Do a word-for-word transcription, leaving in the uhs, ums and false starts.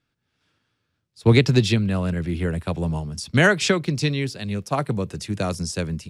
So we'll get to the Jim Nill interview here in a couple of moments. Marek Show continues, and he'll talk about the two thousand seventeen